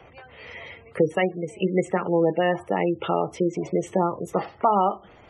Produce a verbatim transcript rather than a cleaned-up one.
because they've missed, he's missed out on all their birthday parties, he's missed out and stuff, but